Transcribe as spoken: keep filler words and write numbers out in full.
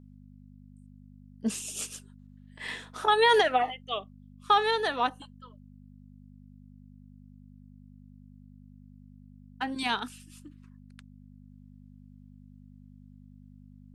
화면에 많이 떠. 화면에 많이 떠. 아니야.